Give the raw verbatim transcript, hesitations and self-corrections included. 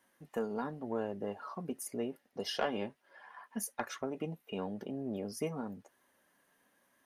The land where the hobbits live, the Shire, has actually been filmed in New Zealand.